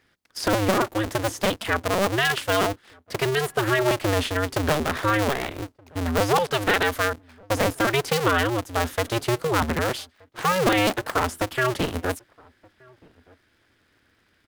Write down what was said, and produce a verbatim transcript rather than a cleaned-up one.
So York went to the state capital of Nashville to convince the highway commissioner to build a highway. And the result of that effort was a thirty-two mile, it's about fifty-two kilometers, highway across the county. That's